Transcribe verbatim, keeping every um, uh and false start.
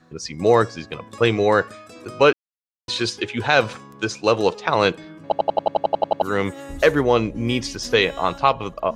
to see more because he's going to play more. But it's just, if you have this level of talent room, everyone needs to stay on top of uh,